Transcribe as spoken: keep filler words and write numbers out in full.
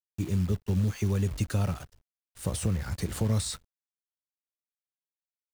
بالطموح والابتكارات، فصنعت الفرص